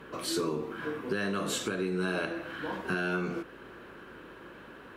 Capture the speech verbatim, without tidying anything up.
So they're not spreading their um,